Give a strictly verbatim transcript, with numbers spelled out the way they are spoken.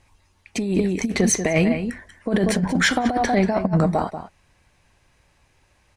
Die Thetis Bay wurde zum Hubschrauberträger umgebaut.